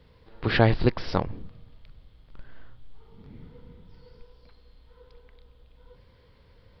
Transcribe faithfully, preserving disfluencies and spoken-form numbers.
puxar reflexão.